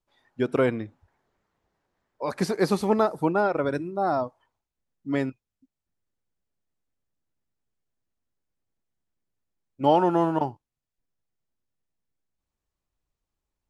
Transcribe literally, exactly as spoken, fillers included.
y otro N. Oh, es que eso, eso fue una, fue una reverenda men- No, no, no, no, no.